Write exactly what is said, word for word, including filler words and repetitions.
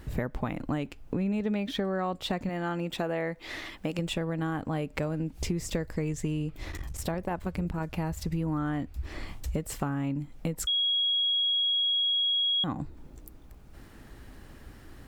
Fair point. Like, we need to make sure we're all checking in on each other, making sure we're not like going too stir crazy. Start that fucking podcast if you want. It's fine. It's oh